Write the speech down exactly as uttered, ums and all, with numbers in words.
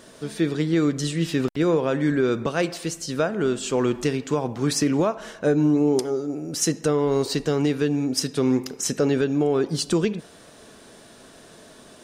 De février au dix-huit février aura lieu le Bright Festival sur le territoire bruxellois. Euh, c'est un, c'est un événement, c'est un, c'est un événement historique.